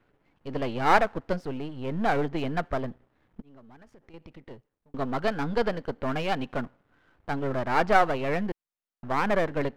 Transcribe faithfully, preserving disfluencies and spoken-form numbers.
இதுல யார குத்தம் சொல்லி என்ன அழுது என்ன பலன்? நீங்க மனசை தேத்திக்கிட்டு உங்க மகன் அங்கதனுக்கு துணையா நிக்கணும். தங்களோட ராஜாவை இழந்து வானரர்களுக்கு